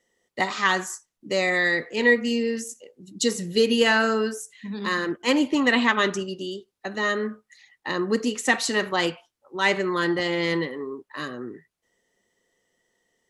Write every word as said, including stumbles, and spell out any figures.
that has their interviews, just videos, mm-hmm. um, anything that I have on D V D of them, um, with the exception of like Live in London and um,